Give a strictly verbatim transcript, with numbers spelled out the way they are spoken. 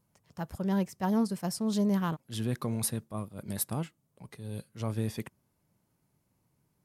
ta première expérience de façon générale? Je vais commencer par mes stages. Donc, euh, j'avais effectué